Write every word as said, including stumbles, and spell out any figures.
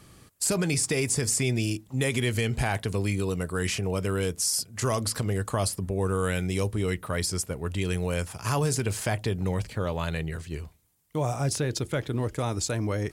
So many states have seen the negative impact of illegal immigration, whether it's drugs coming across the border and the opioid crisis that we're dealing with. How has it affected North Carolina in your view? Well, I'd say it's affected North Carolina the same way